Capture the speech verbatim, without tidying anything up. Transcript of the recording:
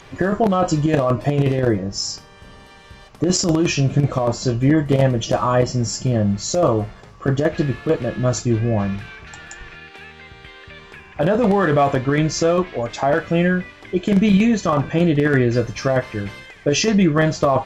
Be careful not to get on painted areas. This solution can cause severe damage to eyes and skin, so protective equipment must be worn. Another word about the green soap or tire cleaner, it can be used on painted areas of the tractor, but should be rinsed off